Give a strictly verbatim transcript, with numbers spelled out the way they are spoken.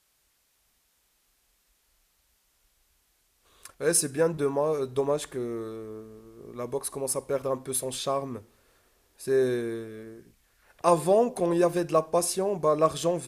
Ouais, c'est bien dommage, dommage que la boxe commence à perdre un peu son charme. C'est Avant, quand il y avait de la passion, bah, l'argent